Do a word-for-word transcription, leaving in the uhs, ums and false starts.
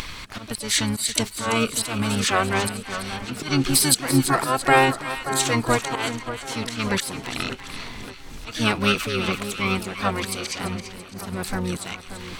compositions to defy so many genres, including pieces written for opera, string quartet, to chamber symphony. I can't wait for you to experience our conversation and some of her music.